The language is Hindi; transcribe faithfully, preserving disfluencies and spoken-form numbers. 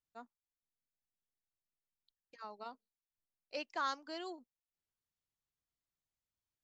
क्या होगा? एक काम करूं,